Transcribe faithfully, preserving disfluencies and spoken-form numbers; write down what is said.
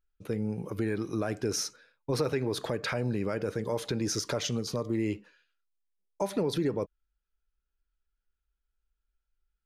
something I really like this. Also, I think it was quite timely, right? I think often these discussions, it's not really, often it was really about